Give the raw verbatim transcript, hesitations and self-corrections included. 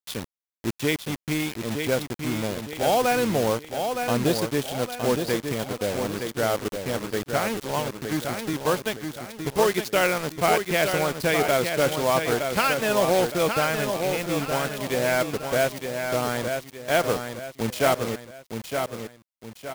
with J C P in just a few minutes. All that and more all that on this edition of Sports Day Tampa Bay. On this crowd with the Tampa Bay Times, along with producer Steve Versnick. Before we get started on this podcast, I want to tell you about a special offer. Continental Wholesale Diamonds. Andy wants you to have the best dime ever when shopping. When shopping. When shopping.